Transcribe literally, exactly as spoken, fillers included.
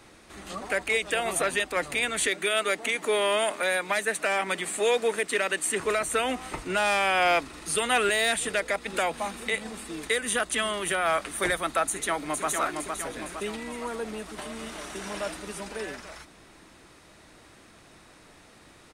Tá aqui então o Sargento Aquino chegando aqui com é, mais esta arma de fogo retirada de circulação na zona leste da capital. E, eles já tinham, já foi levantado se tinha alguma passagem? Tem um elemento que tem mandado de prisão para ele.